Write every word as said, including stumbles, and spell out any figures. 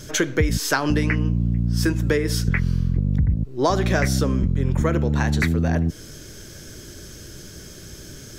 electric bass sounding synth bass. Logic has some incredible patches for that.